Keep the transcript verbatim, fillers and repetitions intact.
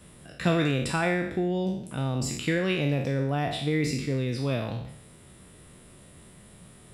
cover the entire pool um, securely, and that they're latched very securely as well.